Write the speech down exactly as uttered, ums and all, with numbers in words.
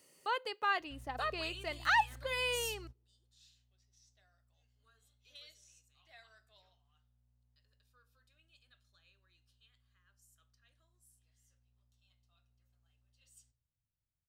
birthday parties have but cakes and ice cream. Speech was hysterical. Was hysterical. For for doing it in a play where you can't have subtitles. Yes, so people can't talk in different languages.